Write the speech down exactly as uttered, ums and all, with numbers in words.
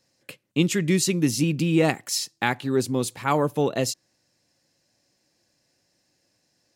Introducing the Z D X, Acura's most powerful S U V.